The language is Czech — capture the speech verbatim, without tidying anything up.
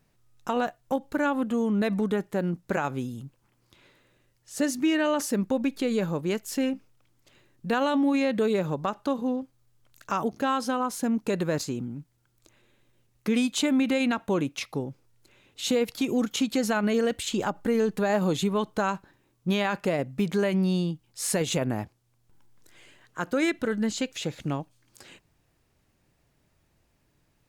ale opravdu nebude ten pravý. Sezbírala jsem po bytě jeho věci, dala mu je do jeho batohu a ukázala jsem ke dveřím. Klíče mi dej na poličku. Šéf ti určitě za nejlepší apríl tvého života nějaké bydlení sežene. A to je pro dnešek všechno.